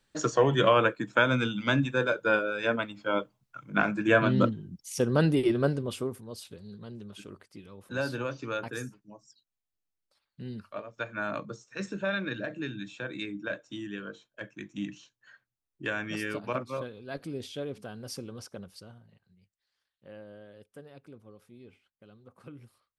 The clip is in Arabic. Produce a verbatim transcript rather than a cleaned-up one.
بس سعودي اه، لكن فعلا المندي ده لا، ده يمني فعلا، من عند اليمن بقى. امم بس المندي المندي مشهور في مصر، لان المندي مشهور كتير قوي في لا مصر. دلوقتي بقى ترند عكس. في مصر. امم خلاص احنا بس تحس فعلا الاكل الشرقي لا تقيل يا باشا، اكل تقيل يعني يسطا اكل بره. الشرقي، الاكل الشرقي بتاع الناس اللي ماسكه نفسها يعني. آه التاني اكل فرافير الكلام ده كله.